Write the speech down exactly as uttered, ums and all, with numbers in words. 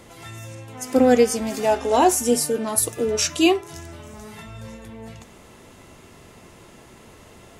с прорезями для глаз. Здесь у нас ушки.